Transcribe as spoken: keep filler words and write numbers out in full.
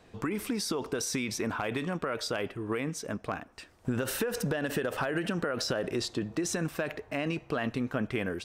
Briefly soak the seeds in hydrogen peroxide, rinse and plant. The fifth benefit of hydrogen peroxide is to disinfect any planting containers.